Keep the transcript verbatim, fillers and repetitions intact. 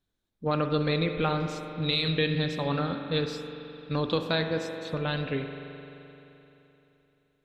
One of the many plants named in his honor is Nothofagus solandri.